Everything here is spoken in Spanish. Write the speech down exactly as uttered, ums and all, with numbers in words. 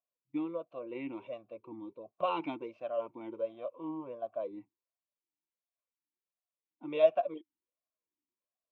Yo lo tolero, gente como tú. Págate y cierra la puerta. Y yo, uh, en la calle. Ah, mira esta, mi-